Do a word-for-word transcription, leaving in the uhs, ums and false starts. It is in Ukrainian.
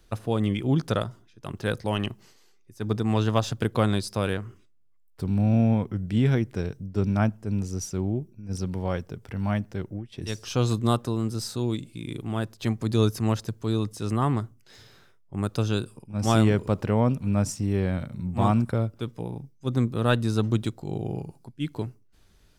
марафонів і ультра, чи там триатлонів. І це буде, може, ваша прикольна історія. Тому бігайте, донатьте на ЗСУ, не забувайте, приймайте участь. Якщо задонатили на ЗСУ і маєте чим поділитися, можете поділитися з нами. Ми теж у нас маємо... є Patreon, у нас є банка. Ну, типу, будемо раді за будь-яку копійку.